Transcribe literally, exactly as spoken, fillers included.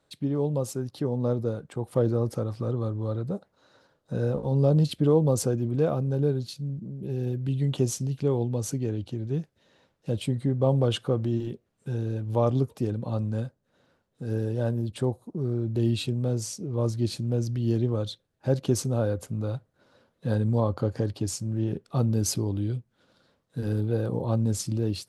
hiçbiri olmasaydı, ki onlar da çok faydalı tarafları var bu arada. Ee, onların hiçbiri olmasaydı bile anneler için e, bir gün kesinlikle olması gerekirdi. Ya çünkü bambaşka bir e, varlık diyelim anne. Ee, yani çok e, değişilmez, vazgeçilmez bir yeri var. Herkesin hayatında. Yani muhakkak herkesin bir annesi oluyor. Ee, ve o annesiyle işte